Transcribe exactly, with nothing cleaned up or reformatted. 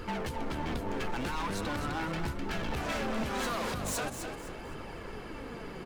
And now it's done. So, so, so.